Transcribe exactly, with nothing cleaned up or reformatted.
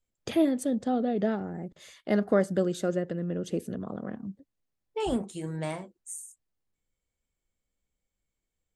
Dance until they die. And of course, Billy shows up in the middle, chasing them all around. Thank you, Max.